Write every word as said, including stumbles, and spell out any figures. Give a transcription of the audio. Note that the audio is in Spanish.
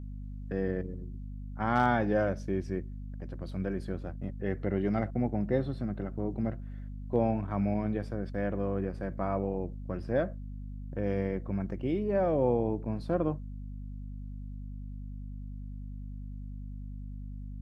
Eh, ah, ya, sí, sí. Las cachapas son deliciosas. Eh, eh, pero yo no las como con queso, sino que las puedo comer con jamón, ya sea de cerdo, ya sea de pavo, cual sea. Eh, con mantequilla o con cerdo.